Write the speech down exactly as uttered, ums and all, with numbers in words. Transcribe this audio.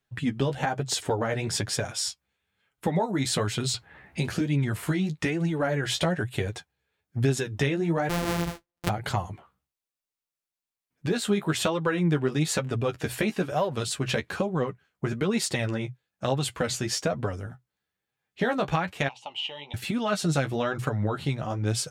you build habits for writing success. For more resources, including your free Daily Writer Starter Kit, visit daily writer dot com. This week, we're celebrating the release of the book The Faith of Elvis, which I co-wrote with Billy Stanley, Elvis Presley's stepbrother. Here on the podcast, I'm sharing a few lessons I've learned from working on this